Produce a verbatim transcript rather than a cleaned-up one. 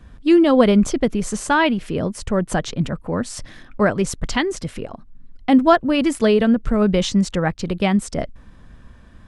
You know what antipathy society feels toward such intercourse, or at least pretends to feel, and what weight is laid on the prohibitions directed against it.